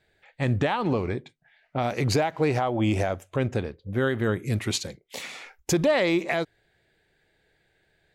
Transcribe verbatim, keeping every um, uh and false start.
and download it uh, exactly how we have printed it. Very, very interesting. Today, as